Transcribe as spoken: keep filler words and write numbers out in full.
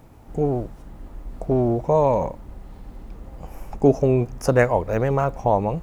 กูกูก็กูคงแสดงออกได้ไม่มากพอมั้ง